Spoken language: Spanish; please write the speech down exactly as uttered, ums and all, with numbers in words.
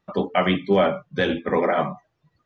habitual del programa.